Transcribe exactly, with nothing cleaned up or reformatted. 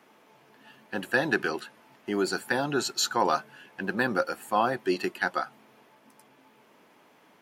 At Vanderbilt, he was a Founders Scholar and a member of Phi Beta Kappa.